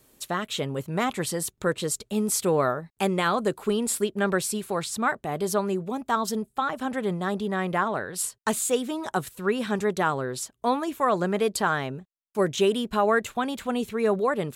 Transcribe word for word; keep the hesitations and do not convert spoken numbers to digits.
satisfaction with mattresses purchased in-store. And now the Queen Sleep Number C four Smart Bed is only one thousand five hundred ninety-nine dollars, a saving of three hundred dollars, only for a limited time. For J D Power twenty twenty-three award information,